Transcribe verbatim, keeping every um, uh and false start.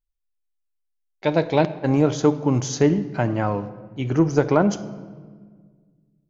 Cada clan tenia el seu consell anyal i grups de clans per a cada clan.